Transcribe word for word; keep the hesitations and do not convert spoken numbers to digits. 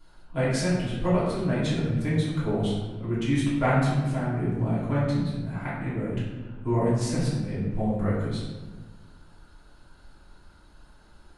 I accept as products of nature and things of course a reduced bantam family of my acquaintance in the Hackney Road, who are incessantly at pawnbrokers.